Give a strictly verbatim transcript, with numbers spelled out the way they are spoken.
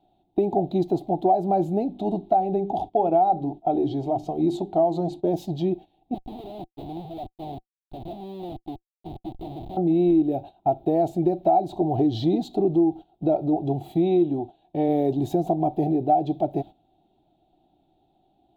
tem conquistas pontuais, mas nem tudo está ainda incorporado à legislação. E isso causa uma espécie de família, até assim, detalhes como registro do, da, do, de um filho, é, licença maternidade e paternidade.